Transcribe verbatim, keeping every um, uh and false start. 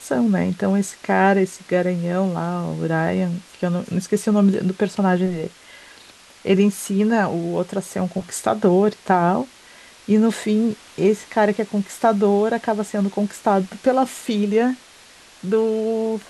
São, né? Então esse cara, esse garanhão lá, o Ryan, que eu não, não esqueci o nome do personagem dele. Ele ensina o outro a ser um conquistador e tal. E no fim, esse cara que é conquistador acaba sendo conquistado pela filha do